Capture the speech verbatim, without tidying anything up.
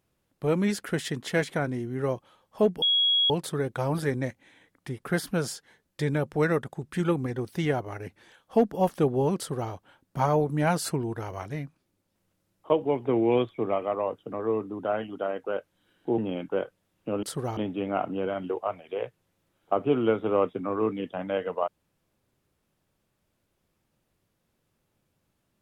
Burmese Christian Church ကနေပြီးတော့ Hope All ဆိုတဲ့ခေါင်းစဉ်နဲ့ဒီ Christmas dinner ပွဲတော်တစ်ခုပြုလုပ်မယ်လို့သိရပါတယ် Hope of the World ဆိုတာဘာကိုများဆိုလိုတာပါလဲ Hope of the World ဆိုတာကတော့ကျွန်တော်တို့လူတိုင်းလူတိုင်းအတွက်ကိုယ်မြင်အတွက်ညှို့ဆိုတာလင်းခြင်းကအများအားလိုအပ်နေတယ်။ဘာဖြစ်လို့လဲဆိုတော့ကျွန်တော်တို့နေထိုင်တဲ့ကမ္ဘာ